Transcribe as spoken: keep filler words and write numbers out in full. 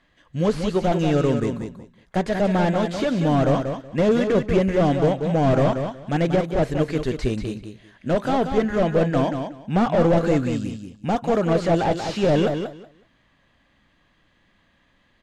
Mosigo kang'iyo rombego. Kata kamano chieng' moro ne oyudo pien rombo moro mane jakwath noketo tenge. Nokawo pien rombo no ma orwako e wiye, ma koro nochal achiel